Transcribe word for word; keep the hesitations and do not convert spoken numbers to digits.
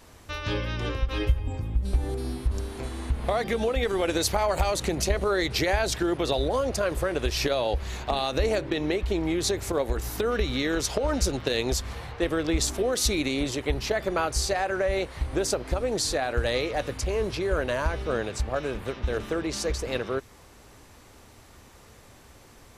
All right, good morning, everybody. This Powerhouse Contemporary Jazz Group is a longtime friend of the show. Uh, they have been making music for over thirty years, Horns and Things. They've released four C Ds. You can check them out Saturday, this upcoming Saturday, at the Tangier in Akron. It's part of their thirty-sixth anniversary.